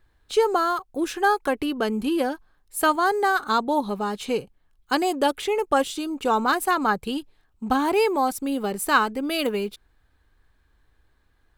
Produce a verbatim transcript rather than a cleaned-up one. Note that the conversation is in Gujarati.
રાજ્યમાં ઉષ્ણકટિબંધીય સવાન્ના આબોહવા છે અને દક્ષિણ પશ્ચિમ ચોમાસામાંથી ભારે મોસમી વરસાદ મેળવે છે.